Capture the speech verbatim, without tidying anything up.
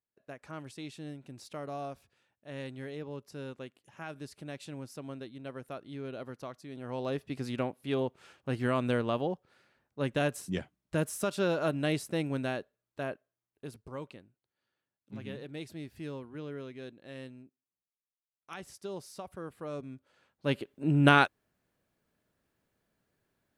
that conversation can start off and you're able to like have this connection with someone that you never thought you would ever talk to in your whole life because you don't feel like you're on their level. Like that's, yeah, that's such a, a nice thing when that, that is broken. Like mm-hmm. it, it makes me feel really, really good. And I still suffer from like not